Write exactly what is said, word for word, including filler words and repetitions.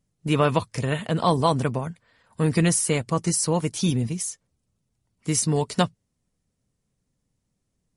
De var vakrere enn alle andre barn, og hun kunne se på at de sov i timevis. De små knapp